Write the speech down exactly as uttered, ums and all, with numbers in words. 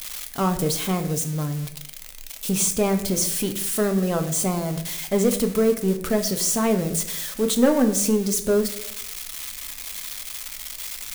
Arthur's hand was in mine. He stamped his feet firmly on the sand, as if to break the oppressive silence, which no one seemed disposed